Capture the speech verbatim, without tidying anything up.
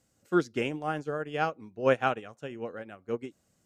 first game lines are already out, and boy howdy, I'll tell you what right now, go get